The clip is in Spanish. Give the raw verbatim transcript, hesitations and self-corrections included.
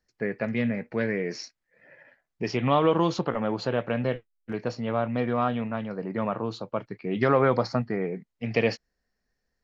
Te- también eh, puedes decir, no hablo ruso, pero me gustaría aprender. Ahorita sin llevar medio año, un año del idioma ruso, aparte que yo lo veo bastante interesante.